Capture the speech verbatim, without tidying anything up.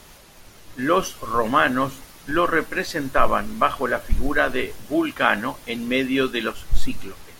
Los romanos lo representaban bajo la figura de Vulcano en medio de los cíclopes.